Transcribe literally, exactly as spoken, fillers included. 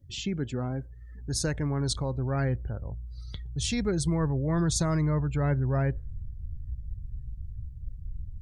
Sheba drive. The second one is called the Riot pedal. The Sheba is more of a warmer sounding overdrive. The Riot